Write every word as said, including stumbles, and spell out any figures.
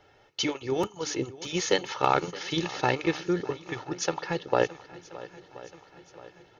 Die Union muss in diesen Fragen viel Feingefühl und Behutsamkeit walten.